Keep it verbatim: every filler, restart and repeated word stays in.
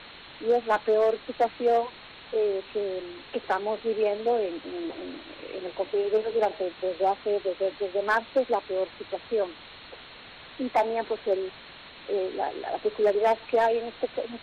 y es la peor situación eh, que, que estamos viviendo en, en, en el conflicto durante desde hace desde, desde marzo. Es la peor situación, y también pues el eh, la, la peculiaridad que hay en este, en